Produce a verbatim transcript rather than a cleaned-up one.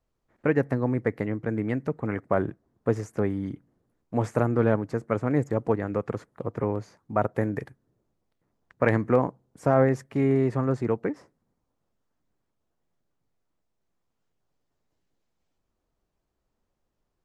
Pero ya tengo mi pequeño emprendimiento con el cual pues estoy mostrándole a muchas personas y estoy apoyando a otros, a otros bartenders. Por ejemplo, ¿sabes qué son los siropes?